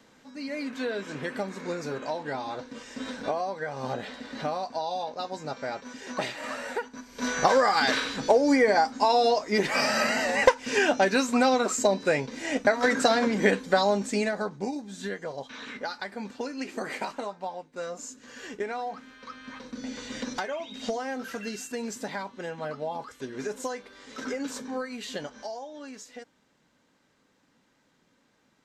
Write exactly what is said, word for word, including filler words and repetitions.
The ages, and here comes the blizzard. Oh god. Oh god. Oh, oh that wasn't that bad. Alright. Oh yeah. Oh, you I just noticed something. Every time you hit Valentina, her boobs jiggle. I, I completely forgot about this. You know, I don't plan for these things to happen in my walkthroughs. It's like inspiration always hits.